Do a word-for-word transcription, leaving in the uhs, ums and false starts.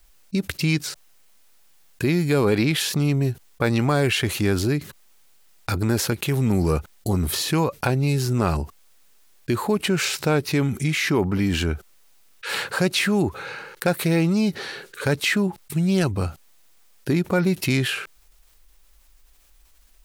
и птиц. Ты говоришь с ними, понимаешь их язык?» Агнеса кивнула. Он все о ней знал. «Ты хочешь стать им еще ближе?» «Хочу, как и они, хочу в небо. Ты полетишь».